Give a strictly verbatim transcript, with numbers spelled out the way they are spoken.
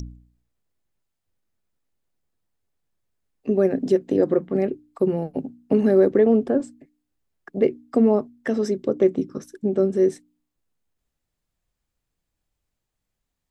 Bueno, yo te iba a proponer como un juego de preguntas de como casos hipotéticos. Entonces,